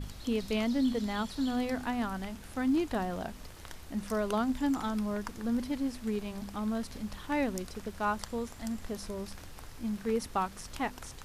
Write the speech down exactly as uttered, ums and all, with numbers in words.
He abandoned the now familiar Ionic for a new dialect, and for a long time onward limited his reading almost entirely to the Gospels and Epistles in Griesbach's text.